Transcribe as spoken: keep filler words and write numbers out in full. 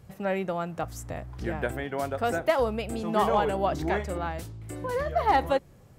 Definitely don't want dubstep. You yeah. definitely don't want dubstep? Because that will make me so not want to watch Cut to Life. Whatever happened?